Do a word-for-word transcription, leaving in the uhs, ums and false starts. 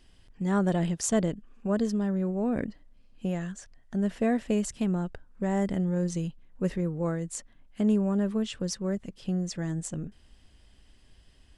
"Now that I have said it, what is my reward?" he asked, and the fair face came up, red and rosy, with rewards, any one of which was worth a king's ransom.